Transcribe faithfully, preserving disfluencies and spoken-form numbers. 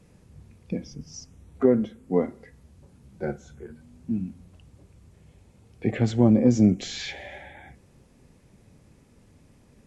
Yes, it's good work. That's good. Mm. Because one isn't